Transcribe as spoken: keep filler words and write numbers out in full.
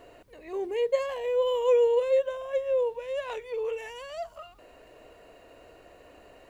หนูอยู่ไม่ได้วะหนูไม่ได้อยู่ไม่อยากอยู่แล้ว